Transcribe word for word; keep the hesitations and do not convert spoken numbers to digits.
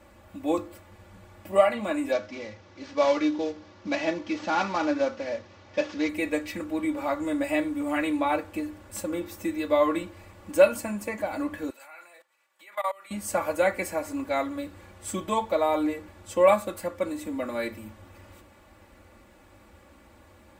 बहुत पुरानी मानी जाती है। इस बावड़ी को महम किसान माना जाता है। कस्बे के दक्षिण पूर्वी भाग में महम भिवानी मार्ग के समीप स्थित ये बावड़ी जल संचय का अनूठे उदाहरण है। ये बावड़ी शाहजहां के शासनकाल में सुदो कलाल ने सोलह सौ छप्पन ईस्वी में बनवाई थी।